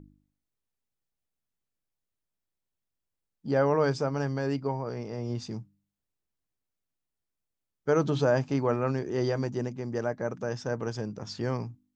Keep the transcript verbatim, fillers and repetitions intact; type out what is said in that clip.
y hago los exámenes médicos en, en ISIM. Pero tú sabes que igual la uni- ella me tiene que enviar la carta esa de presentación.